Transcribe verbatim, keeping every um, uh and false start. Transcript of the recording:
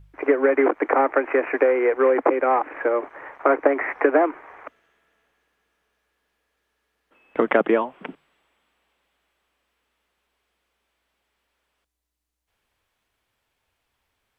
to get ready with the conference yesterday, it really paid off. So our thanks to them. Can we copy all?